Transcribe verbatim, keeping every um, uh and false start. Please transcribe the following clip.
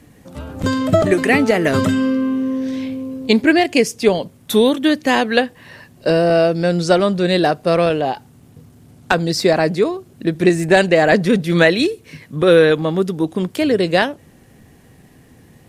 Le grand dialogue. Une première question, tour de table, euh, mais nous allons donner la parole à, à M. Radio, le président des radios du Mali, euh, Mamadou Bokoum. Quel regard